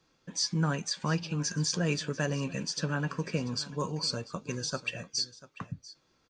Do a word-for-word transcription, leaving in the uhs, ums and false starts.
Knights, Vikings, and slaves rebelling against tyrannical kings were also popular subjects.